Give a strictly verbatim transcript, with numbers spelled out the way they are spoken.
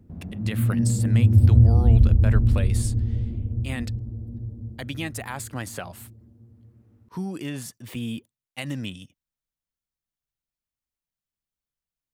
a difference, to make the world a better place. And I began to ask myself, who is the enemy